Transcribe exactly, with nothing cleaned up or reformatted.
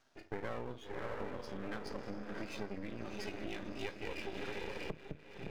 Esperados, los amenazas de un juicio divino seguían día a día.